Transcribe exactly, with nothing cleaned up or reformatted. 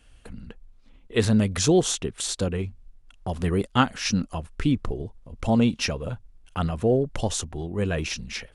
is an exhaustive study of the reaction of people upon each other and of all possible relationships.